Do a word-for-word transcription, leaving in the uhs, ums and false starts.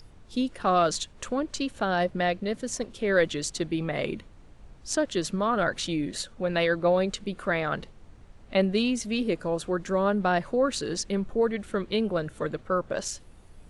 He caused twenty-five magnificent carriages to be made, such as monarchs use when they are going to be crowned, and these vehicles were drawn by horses imported from England for the purpose.